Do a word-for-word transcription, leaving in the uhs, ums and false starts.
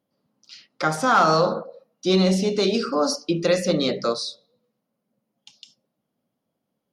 Casado, tiene siete hijos y trece nietos.